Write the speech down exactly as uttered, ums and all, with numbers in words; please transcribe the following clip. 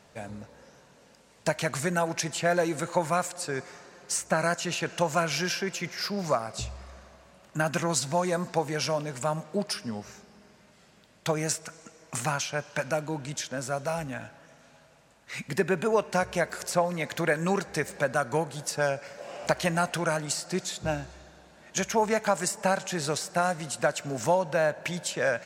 Tak jak wy, nauczyciele i wychowawcy, staracie się towarzyszyć i czuwać nad rozwojem powierzonych wam uczniów. To jest wasze pedagogiczne zadanie. Gdyby było tak, jak chcą niektóre nurty w pedagogice, takie naturalistyczne, że człowieka wystarczy zostawić, dać mu wodę, picie,